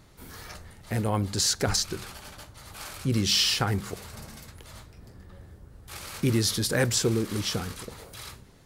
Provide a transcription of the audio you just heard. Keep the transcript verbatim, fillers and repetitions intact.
And I'm disgusted. It is shameful. It is just absolutely shameful.